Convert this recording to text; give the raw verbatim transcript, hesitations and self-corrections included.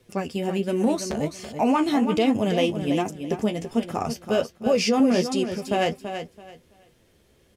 like you have even more so. On one hand, we don't want to label you, and that's the point of the podcast, but what genres do you prefer?